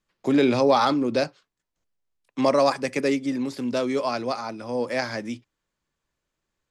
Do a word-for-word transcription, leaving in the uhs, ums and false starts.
كل اللي هو عامله ده مره واحده كده يجي الموسم ده ويقع الوقعه اللي هو وقعها دي.